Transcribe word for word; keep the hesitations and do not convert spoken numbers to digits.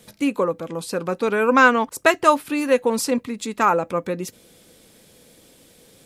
L'articolo per l'Osservatore Romano spetta offrire con semplicità la propria disponibilità